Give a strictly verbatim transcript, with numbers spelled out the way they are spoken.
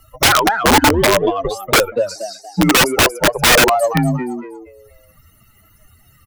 Model prosthetics.